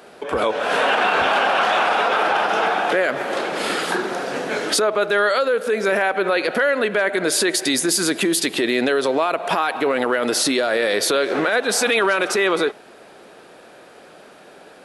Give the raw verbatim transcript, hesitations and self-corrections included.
Pro. Bam. So, but there are other things that happened, like apparently back in the sixties, this is Acoustic Kitty, and there was a lot of pot going around the C I A. So imagine sitting around a table and saying,